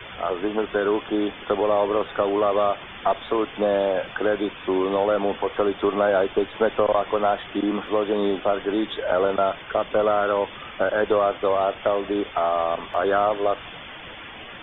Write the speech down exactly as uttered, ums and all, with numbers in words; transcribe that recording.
a zdvihnuté ruky, to bola obrovská úľava. Absolútne kredit sú Nolému po celý turnaj, aj keď sme to ako náš tým zložení Park Ridge, Elena Capellaro, Eduardo Artaldi a, a ja vlastne